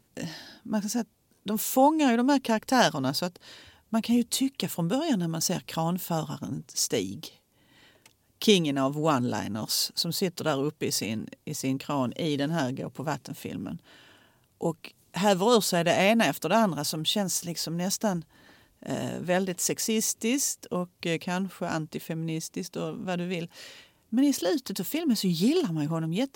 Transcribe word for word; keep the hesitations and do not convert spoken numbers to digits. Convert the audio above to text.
man kan säga att de fångar ju de här karaktärerna, så att man kan ju tycka från början när man ser kranföraren Stig, kingen av one-liners, som sitter där uppe i sin, i sin kran i den här Gå på vatten-filmen. Och häver ur sig det ena efter det andra som känns liksom nästan eh, väldigt sexistiskt och eh, kanske antifeministiskt och vad du vill. Men i slutet av filmen så gillar man ju honom jättemycket.